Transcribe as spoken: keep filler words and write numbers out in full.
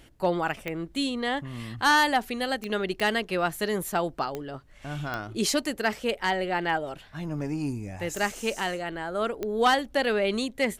como Argentina, mm. a la final latinoamericana que va a ser en Sao Paulo. Ajá. Y yo te traje al ganador. Ay, no me digas. Te traje al ganador, Walter Benítez,